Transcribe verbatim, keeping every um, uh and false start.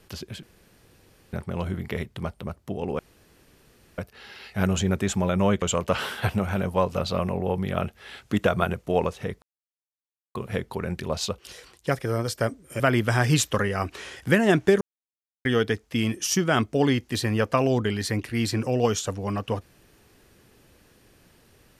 että meillä on hyvin kehittymättömät puolueet. Ja hän on siinä tismalleen oikeusalta, no, hänen valtansa on ollut omiaan pitämään ne puolet heikko, heikkouden tilassa. Jatketaan tästä väliin vähän historiaa. Venäjän perustettiin syvän poliittisen ja taloudellisen kriisin oloissa vuonna